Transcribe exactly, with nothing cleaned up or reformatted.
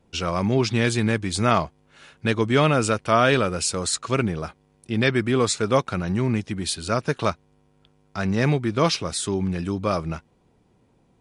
A muž njezin ne bi znao, nego bi ona zatajila da se oskvrnila i ne bi bilo svedoka na nju, niti bi se zatekla, a njemu bi došla sumnja ljubavna.